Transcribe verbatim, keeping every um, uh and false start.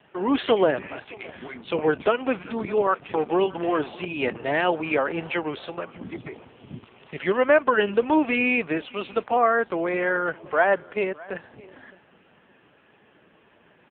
Jerusalem. So we're done with New York for World War Z, and now we are in Jerusalem. If you remember in the movie, this was the part where Brad Pitt